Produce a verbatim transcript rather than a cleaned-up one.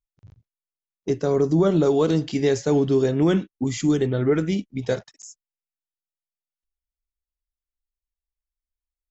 Eta orduan laugarren kidea ezagutu genuen Uxueren Alberdi bitartez.